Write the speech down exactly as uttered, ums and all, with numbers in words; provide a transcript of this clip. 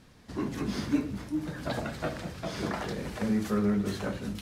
Okay. Any further discussion?